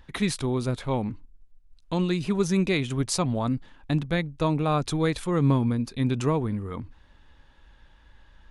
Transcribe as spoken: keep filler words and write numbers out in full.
Christo was at home. Only he was engaged with someone and begged Danglars to wait for a moment in the drawing room.